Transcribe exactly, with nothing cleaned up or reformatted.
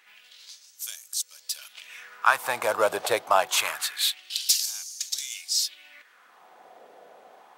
Thanks, but, uh... I think I'd rather take my chances.